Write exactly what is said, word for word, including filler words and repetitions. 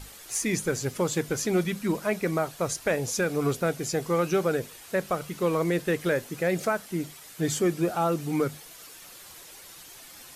Sisters, forse persino di più. Anche Martha Spencer, nonostante sia ancora giovane, è particolarmente eclettica. Infatti nei suoi due album